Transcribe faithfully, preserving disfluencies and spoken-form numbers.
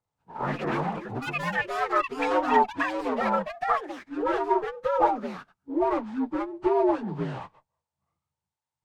What have you been doing there?